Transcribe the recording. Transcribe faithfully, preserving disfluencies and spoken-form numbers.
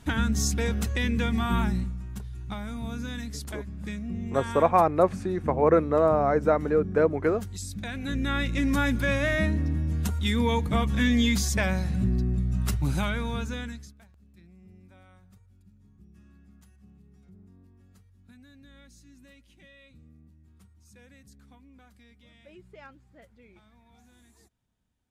انا الصراحه عن نفسي في حوار ان انا عايز اعمل ايه قدام وكده،